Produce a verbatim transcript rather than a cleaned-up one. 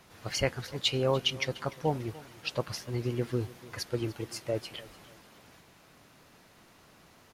Во всяком случае, я очень четко помню, что постановили вы, господин Председатель.